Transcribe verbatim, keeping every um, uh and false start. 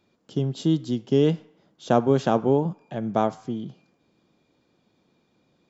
Kimchi Jjigae Shabu Shabu and Barfi